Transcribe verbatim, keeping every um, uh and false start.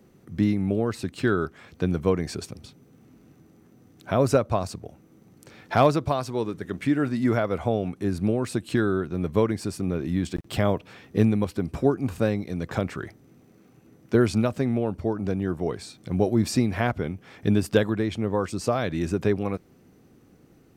being more secure than the voting systems. How is that possible? How is it possible that the computer that you have at home is more secure than the voting system that you use to count in the most important thing in the country? There's nothing more important than your voice. And what we've seen happen in this degradation of our society is that they want to